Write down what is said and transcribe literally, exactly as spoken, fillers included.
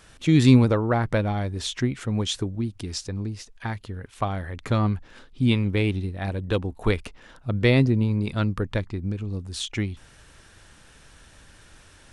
Choosing with a rapid eye the street from which the weakest and least accurate fire had come, he invaded it at a double quick, abandoning the unprotected middle of the street.